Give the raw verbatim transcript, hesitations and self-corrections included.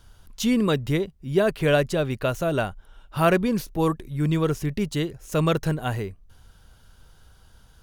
चीनमध्ये या खेळाच्या विकासाला हार्बिन स्पोर्ट युनिव्हर्सिटीचे समर्थन आहे.